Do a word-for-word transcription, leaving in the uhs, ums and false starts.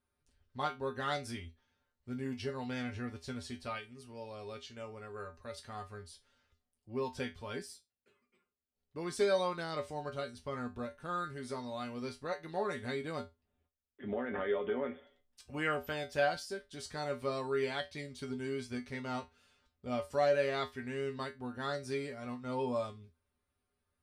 Mike Borgonzi, the new general manager of the Tennessee Titans, will uh, let you know whenever a press conference will take place. But we say hello now to former Titans punter Brett Kern, who's on the line with us. Brett, good morning. How you doing? Good morning. How y'all doing? We are fantastic. Just kind of uh, reacting to the news that came out uh, Friday afternoon. Mike Borgonzi, I don't know um,